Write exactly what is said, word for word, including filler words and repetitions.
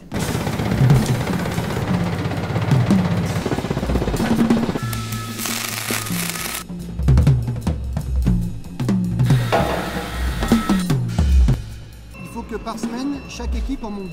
Il faut que par semaine, chaque équipe en monte